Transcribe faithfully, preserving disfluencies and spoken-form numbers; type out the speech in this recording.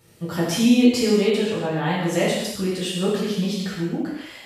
Demokratie theoretisch oder rein gesellschaftspolitisch wirklich nicht klug.